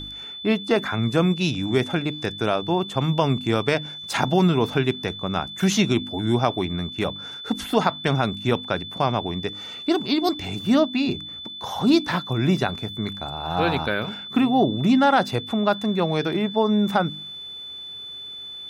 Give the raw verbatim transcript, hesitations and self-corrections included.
일제강점기 이후에 설립됐더라도 전범 기업의 자본으로 설립됐거나 주식을 보유하고 있는 기업, 흡수합병한 기업까지 포함하고 있는데 이런 일본 대기업이 거의 다 걸리지 않겠습니까? 그러니까요. 그리고 우리나라 제품 같은 경우에도 일본산